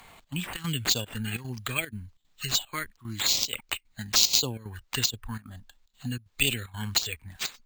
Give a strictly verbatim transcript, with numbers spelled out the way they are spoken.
When he found himself in the old garden, his heart grew sick and sore with disappointment and a bitter homesickness.